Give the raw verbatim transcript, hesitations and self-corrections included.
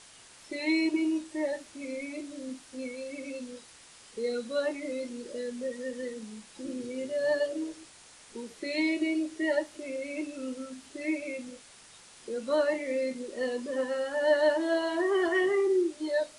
فين انت فين فين يا بر الأمان فيناني، وفين انت فين فين يا بر الأمان يا